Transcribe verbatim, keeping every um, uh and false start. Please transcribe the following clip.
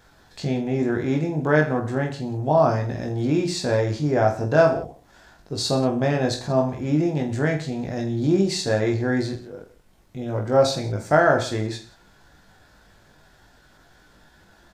came neither eating bread nor drinking wine, and ye say, He hath a devil. The Son of Man is come eating and drinking, and ye say," here he's you know, addressing the Pharisees,